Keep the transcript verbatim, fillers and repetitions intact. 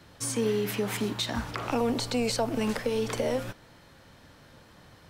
See for your future? I want to do something creative.